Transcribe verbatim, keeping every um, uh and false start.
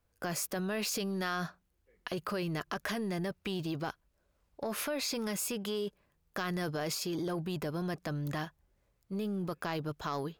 ꯀꯁꯇꯃꯔꯁꯤꯡꯅ ꯑꯩꯈꯣꯏꯅ ꯑꯈꯟꯅꯅ ꯄꯤꯔꯤꯕ ꯑꯣꯐꯔꯁꯤꯡ ꯑꯁꯤꯒꯤ ꯀꯥꯟꯅꯕ ꯑꯁꯤ ꯂꯧꯕꯤꯗꯕ ꯃꯇꯝꯗ ꯅꯤꯡꯕ ꯀꯥꯏꯕ ꯐꯥꯎꯏ꯫